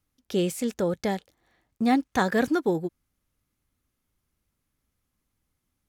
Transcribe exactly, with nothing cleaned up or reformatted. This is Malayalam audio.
കേസിൽ തോറ്റാൽ ഞാൻ തകർന്നു പോകും.